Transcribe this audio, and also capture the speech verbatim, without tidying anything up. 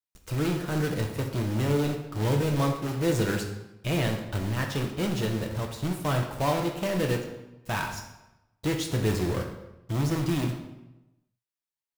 three hundred fifty million global monthly visitors, and a matching engine that helps you find quality candidates fast. Ditch the busy work. Use Indeed